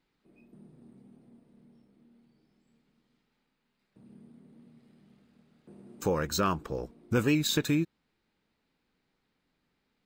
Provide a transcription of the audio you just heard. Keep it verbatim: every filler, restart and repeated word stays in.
For example, the V-City,